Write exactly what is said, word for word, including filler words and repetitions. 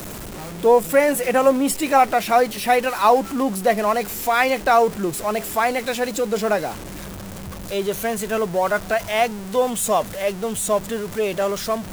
তো ফ্রেন্ডস এটা হলো মিষ্টি কালারটা, শাড়ি শাড়িটার আউটলুকস দেখেন, অনেক ফাইন একটা আউটলুকস, অনেক ফাইন একটা শাড়ি, চোদ্দোশো টাকা। এই যে ফ্রেন্ডস এটা হলো বর্ডারটা একদম সফট, একদম সফটের উপরে, এটা হলো